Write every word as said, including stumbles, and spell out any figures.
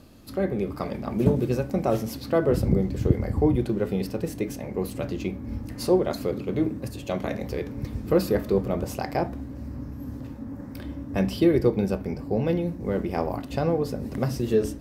Subscribe and leave a comment down below, because at ten thousand subscribers I'm going to show you my whole YouTube revenue statistics and growth strategy. So without further ado, let's just jump right into it. First we have to open up the Slack app, and here it opens up in the home menu where we have our channels and the messages,